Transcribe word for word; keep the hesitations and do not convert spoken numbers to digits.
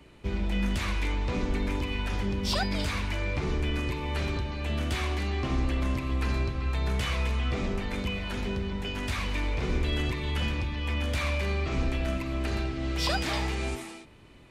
Yuppie!